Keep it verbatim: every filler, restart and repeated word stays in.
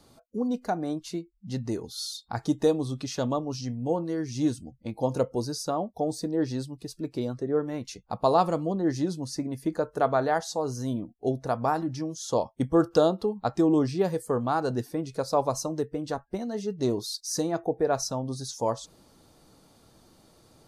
unicamente de Deus. Aqui temos o que chamamos de monergismo, em contraposição com o sinergismo que expliquei anteriormente. A palavra monergismo significa trabalhar sozinho, ou trabalho de um só. E, portanto, a teologia reformada defende que a salvação depende apenas de Deus, sem a cooperação dos esforços